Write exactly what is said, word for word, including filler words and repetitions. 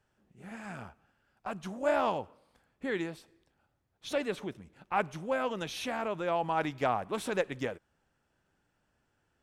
Yeah. I dwell. Here it is. Say this with me. I dwell in the shadow of the Almighty God. Let's say that together.